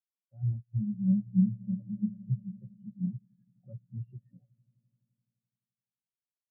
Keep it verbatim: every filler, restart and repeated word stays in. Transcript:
Pas l'instinct qui exerce effectivement, quoique nécessaire.